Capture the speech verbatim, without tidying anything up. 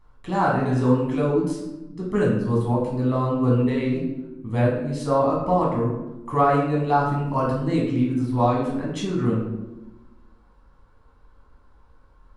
Clad in his own clothes, the prince was walking along one day when he saw a potter crying and laughing alternately with his wife and children.